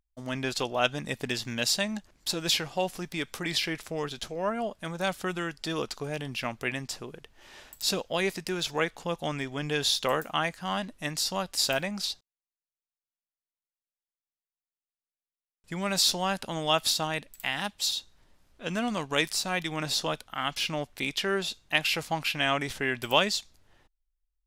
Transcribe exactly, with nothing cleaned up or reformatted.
on Windows eleven if it is missing. So this should hopefully be a pretty straightforward tutorial, and without further ado, let's go ahead and jump right into it. So all you have to do is right click on the Windows Start icon and select Settings. You want to select on the left side Apps, and then on the right side you want to select Optional Features, Extra Functionality for your device.